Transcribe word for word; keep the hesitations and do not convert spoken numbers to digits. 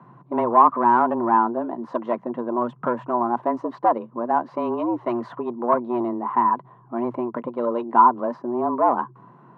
You may walk round and round them and subject them to the most personal and offensive study without seeing anything Swedenborgian in the hat or anything particularly godless in the umbrella.